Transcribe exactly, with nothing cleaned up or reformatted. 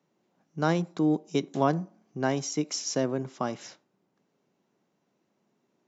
nine two eight one nine six seven five